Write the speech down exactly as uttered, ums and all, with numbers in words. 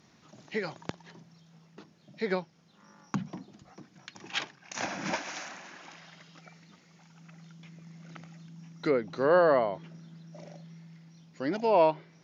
Here you go. Here you go. Good girl. Bring the ball.